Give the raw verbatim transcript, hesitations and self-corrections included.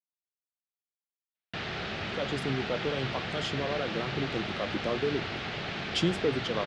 Acest indicator a impactat și valoarea grantului pentru capital de lucru. cincisprezece la